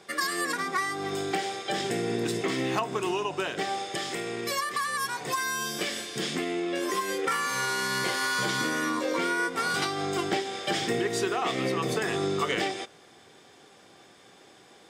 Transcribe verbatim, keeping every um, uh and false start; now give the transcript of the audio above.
Just help it a little bit. Mix it up, that's what I'm saying. Okay.